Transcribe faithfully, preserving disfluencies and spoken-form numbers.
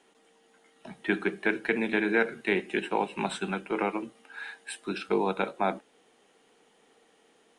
Түүкүттэр кэннилэригэр тэйиччи соҕус массыына турарым, ыспыышка уота маарбыт